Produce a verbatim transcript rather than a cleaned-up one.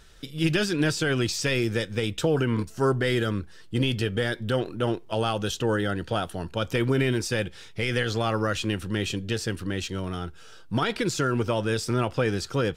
He doesn't necessarily say that they told him verbatim, you need to ban, don't don't allow this story on your platform. But they went in and said, hey, there's a lot of Russian information, disinformation going on. My concern with all this, and then I'll play this clip,